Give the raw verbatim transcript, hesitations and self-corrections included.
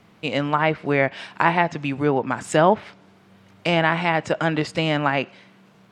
in life where I had to be real with myself, and I had to understand, like,